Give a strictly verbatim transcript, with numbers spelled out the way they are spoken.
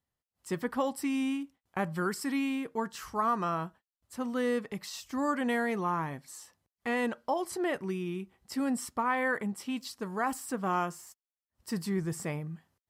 difficulty, adversity, or trauma to live extraordinary lives, and ultimately to inspire and teach the rest of us to do the same.